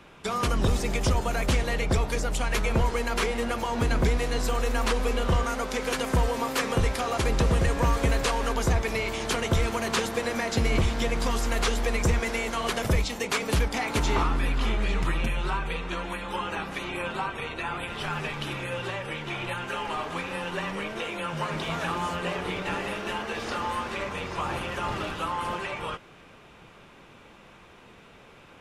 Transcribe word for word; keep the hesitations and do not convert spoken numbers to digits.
Gone, I'm losing control, but I can't let it go, cause I'm trying to get more, and I've been in the moment, I've been in the zone, and I'm moving alone. I don't pick up the phone when my family call, I've been doing it wrong, and I don't know what's happening. Trying to get what I just been imagining, getting close and I just been examining all of the fake shit the game has been packaging. I've been keeping it real, I've been doing what I feel, I've been out here trying to kill every beat, I know I will, everything I'm working on, every night another song, can't be quiet all alone.